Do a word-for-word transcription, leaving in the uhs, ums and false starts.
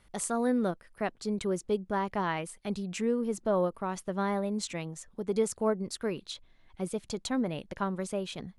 A sullen look crept into his big black eyes, and he drew his bow across the violin strings with a discordant screech, as if to terminate the conversation.